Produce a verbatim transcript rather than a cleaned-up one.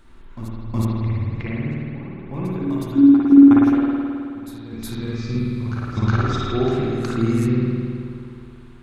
zu lösen und Katastrophen, Krisen